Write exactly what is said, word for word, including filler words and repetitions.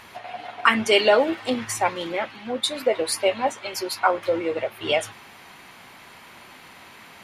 Angelou examina muchos de los temas en sus autobiografías.